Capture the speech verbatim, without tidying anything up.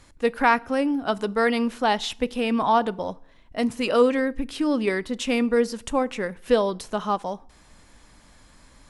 The crackling of the burning flesh became audible, and the odor peculiar to chambers of torture filled the hovel.